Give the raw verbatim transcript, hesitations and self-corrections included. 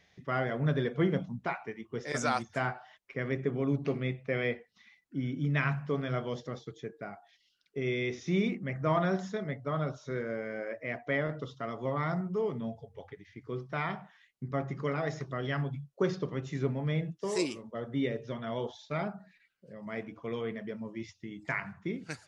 partecipare a una delle prime puntate di questa esatto. novità che avete voluto mettere in atto nella vostra società. Eh, sì, McDonald's, McDonald's eh, è aperto, sta lavorando, non con poche difficoltà, in particolare se parliamo di questo preciso momento, sì. Lombardia è zona rossa, eh, ormai di colori ne abbiamo visti tanti,